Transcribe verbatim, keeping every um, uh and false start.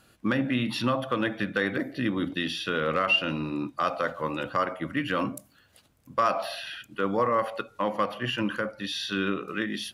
Maybe it's not connected directly with this uh, Russian attack on the Kharkiv region, but the war of, the, of attrition have this uh, really